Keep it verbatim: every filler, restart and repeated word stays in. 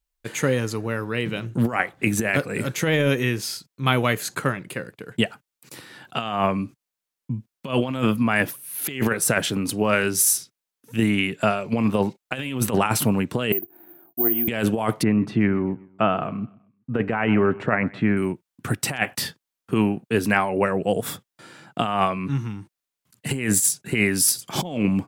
Atreya is a were-raven. Right, exactly. A- Atreya is my wife's current character. Yeah. Um, but one of my favorite sessions was the uh, one of the, I think it was the last one we played, where you guys walked into um, the guy you were trying to protect, who is now a werewolf. Um, mm-hmm. His his home